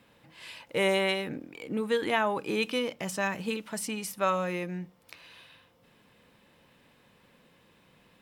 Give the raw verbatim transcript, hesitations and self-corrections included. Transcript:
Øh, nu ved jeg jo ikke altså helt præcist, hvor... Øh,